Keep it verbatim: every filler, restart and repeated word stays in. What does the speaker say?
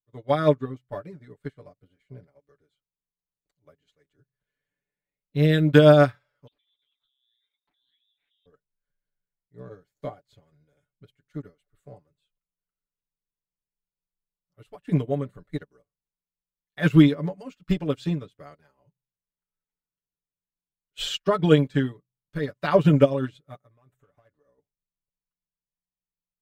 The Wildrose Party, the official opposition in Alberta's legislature. And uh, your thoughts on uh, Mister Trudeau's performance. I was watching The Woman from Peterborough. As we, most people have seen this by now, struggling to pay one thousand dollars a month for hydro,